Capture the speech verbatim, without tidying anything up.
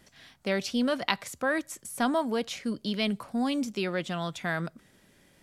They're a team of experts, some of which who even coined the original term